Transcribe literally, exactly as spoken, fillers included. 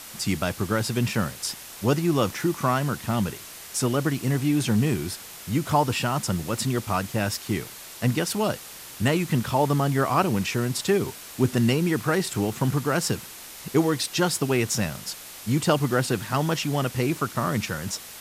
To you by Progressive Insurance. Whether you love true crime or comedy, celebrity interviews or news, you call the shots on what's in your podcast queue. And guess what? Now you can call them on your auto insurance too with the Name Your Price tool from Progressive. It works just the way it sounds. You tell Progressive how much you want to pay for car insurance,